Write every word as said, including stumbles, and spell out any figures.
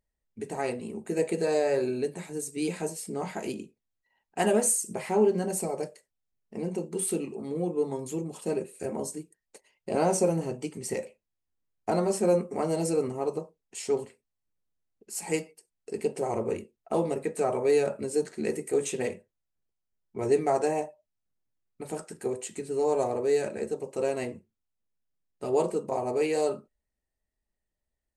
بتعاني، وكده كده اللي انت حاسس بيه حاسس ان هو حقيقي. انا بس بحاول ان انا اساعدك ان انت تبص للامور بمنظور مختلف، فاهم قصدي؟ يعني انا مثلا هديك مثال. انا مثلا وانا نازل النهارده الشغل، صحيت، ركبت العربيه. اول ما ركبت العربيه نزلت لقيت الكاوتش نايم، وبعدين بعدها نفخت الكاوتش، جيت ادور على العربيه لقيت البطاريه نايمه. دورت بعربيه